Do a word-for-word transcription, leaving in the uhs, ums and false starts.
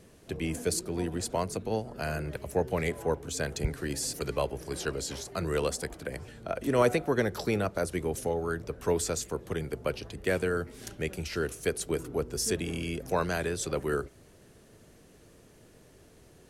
to be fiscally responsible, and a four point eight four percent increase for the Belleville Police Service is just unrealistic today. Uh, you know, I think we're going to clean up as we go forward the process for putting the budget together, making sure it fits with what the city format is so that we're